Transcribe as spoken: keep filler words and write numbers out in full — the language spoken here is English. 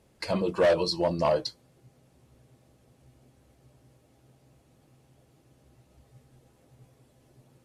Camel drivers one night.